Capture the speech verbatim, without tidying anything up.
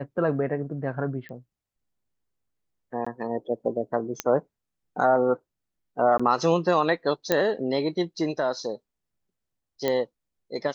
দেখতে লাগবে, এটা কিন্তু দেখার বিষয়। হ্যাঁ হ্যাঁ, এটা একটা দেখার বিষয়। আর আহ, মাঝে মধ্যে অনেক হচ্ছে নেগেটিভ চিন্তা আসে যে এই কাজ